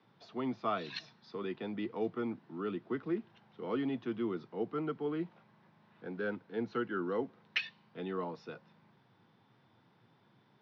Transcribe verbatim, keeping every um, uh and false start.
swing sides, so they can be opened really quickly. So all you need to do is open the pulley and then insert your rope and you're all set.